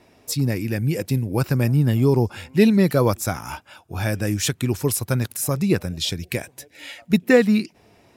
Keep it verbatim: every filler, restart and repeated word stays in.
إلى مئة وثمانين يورو للميجا وات ساعة، وهذا يشكل فرصة اقتصادية للشركات. بالتالي